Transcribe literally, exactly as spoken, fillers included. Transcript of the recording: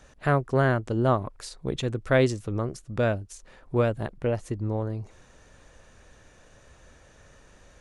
How glad the larks, which are the praises amongst the birds, were that blessed morning.